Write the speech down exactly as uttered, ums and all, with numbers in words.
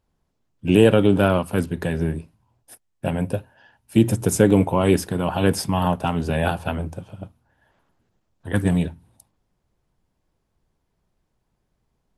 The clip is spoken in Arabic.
ليه الراجل ده فايز بالجائزة دي؟ فاهم انت؟ في تساجم كويس كده، وحاجة تسمعها وتعمل زيها، فاهم انت؟ فحاجات جميلة.